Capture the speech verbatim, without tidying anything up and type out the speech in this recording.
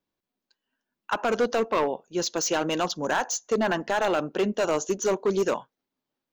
Ha perdut el peó i especialment els morats tenen encara l'empremta dels dits del collidor.